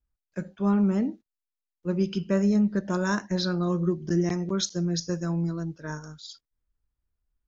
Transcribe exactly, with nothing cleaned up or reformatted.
Actualment, la Viquipèdia en català és en el grup de llengües de més de deu mil entrades.